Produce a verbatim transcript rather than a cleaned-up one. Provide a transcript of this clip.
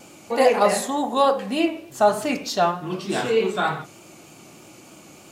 al sugo di salsiccia. Lucia, sì. Scusa.